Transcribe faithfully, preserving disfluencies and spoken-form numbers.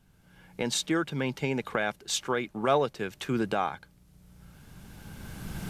and steer to maintain the craft straight relative to the dock.